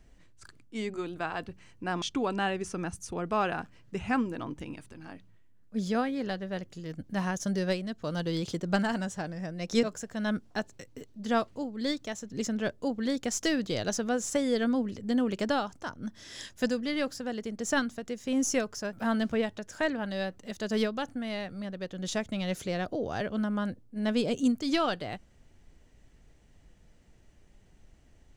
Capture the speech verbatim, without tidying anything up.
är ju guld värd när man förstår när är vi som mest sårbara. Det händer någonting efter den här. Och jag gillade verkligen det här som du var inne på när du gick lite bananas här nu, Henrik. Jag också kunna att dra olika, alltså liksom dra olika studier. Alltså vad säger de om den olika datan? För då blir det också väldigt intressant, för att det finns ju också handen på hjärtat själv här nu, att efter att ha jobbat med medarbetarundersökningar i flera år, och när man när vi inte gör det